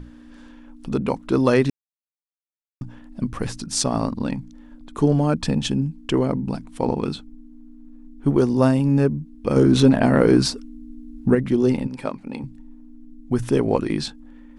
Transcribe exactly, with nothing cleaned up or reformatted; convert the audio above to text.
For the doctor laid his and pressed it silently to call my attention to our black followers, who were laying their bows and arrows regularly in company with their waddies